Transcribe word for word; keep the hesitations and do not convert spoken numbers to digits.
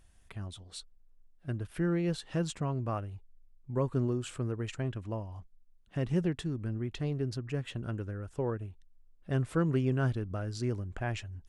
councils, and a furious, headstrong body, broken loose from the restraint of law, had hitherto been retained in subjection under their authority, and firmly united by zeal and passion.